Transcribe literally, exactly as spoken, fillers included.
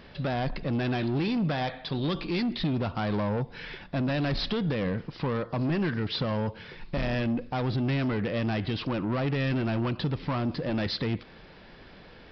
back, and then I leaned back to look into the high-low, and then I stood there for a minute or so, and I was enamored, and I just went right in, and I went to the front, and I stayed